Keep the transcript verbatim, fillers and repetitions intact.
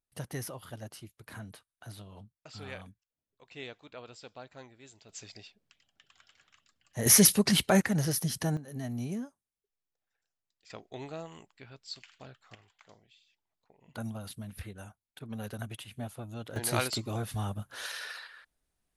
Ich dachte, der ist auch relativ bekannt. Also, Ach so, ja. ähm, Okay, ja gut, aber das wäre Balkan gewesen tatsächlich. ist es wirklich Balkan? Ist es nicht dann in der Nähe? Ich glaube, Ungarn gehört zu Balkan, glaube ich. Mal gucken. Dann war es mein Fehler. Tut mir leid, dann habe ich dich mehr verwirrt, Nee, als nee, ich alles dir gut. geholfen habe.